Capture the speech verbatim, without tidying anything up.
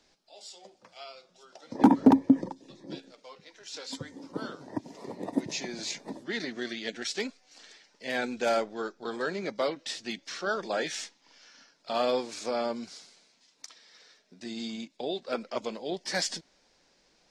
Also, uh, we're going to learn a little bit about intercessory prayer, which is really, really interesting. And uh, we're, we're learning about the prayer life of um, the old of an Old Testament